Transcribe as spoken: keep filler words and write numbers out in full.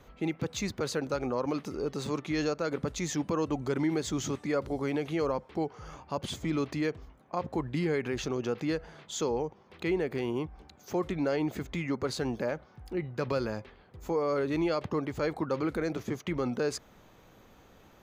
यानी पच्चीस परसेंट तक नॉर्मल तस्वर किया जाता है। अगर पच्चीस से ऊपर हो तो गर्मी महसूस होती है आपको कहीं ना कहीं, और आपको हब्स फील होती है, आपको डिहाइड्रेशन हो जाती है। सो कहीं ना कहीं फोर्टी नाइन फिफ्टी जो परसेंट है ये डबल है, यानी आप ट्वेंटी फाइव को डबल करें तो फिफ्टी बनता है।